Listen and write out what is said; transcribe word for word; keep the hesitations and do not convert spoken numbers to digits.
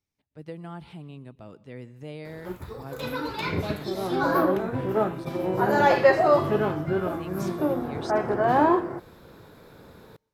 but they're not hanging about. They're there.